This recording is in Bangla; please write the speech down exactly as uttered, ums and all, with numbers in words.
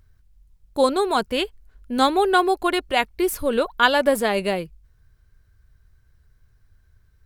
কোনোমতে নমঃ নমঃ করে প্র্যাকটিস হল আলাদা জায়গায়।